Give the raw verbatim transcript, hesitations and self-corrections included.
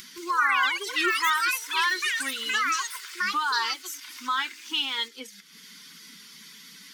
world, you have splatter screens, but my pan is